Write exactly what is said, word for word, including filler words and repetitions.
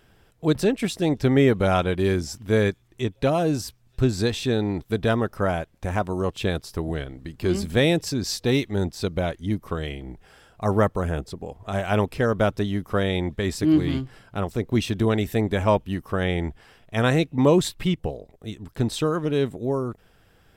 What's interesting to me about it is that it does position the Democrat to have a real chance to win, because mm-hmm. Vance's statements about Ukraine are reprehensible. I, I don't care about the Ukraine. Basically, mm-hmm. I don't think we should do anything to help Ukraine. And I think most people, conservative or